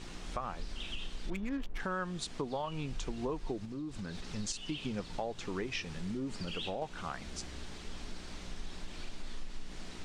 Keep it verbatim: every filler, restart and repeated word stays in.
five. We use terms belonging to local movement in speaking of alteration and movement of all kinds.